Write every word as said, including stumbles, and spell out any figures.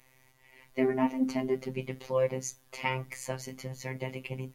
They were not intended to be deployed as tank substitutes or dedicated